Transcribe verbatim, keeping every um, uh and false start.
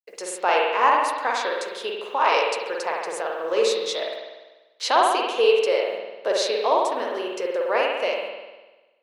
despite Adam's pressure to keep quiet to protect his own relationship. Chelsea caved in, but she ultimately did the right thing.